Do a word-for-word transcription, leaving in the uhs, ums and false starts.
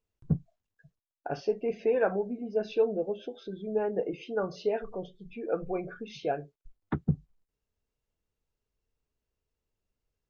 À cet effet, la mobilisation de ressources humaines et financières constitue un point crucial.